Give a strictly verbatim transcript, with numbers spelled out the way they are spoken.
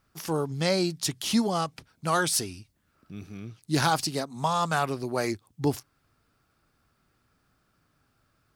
for May to queue up Narcy, mm-hmm. you have to get Mom out of the way before.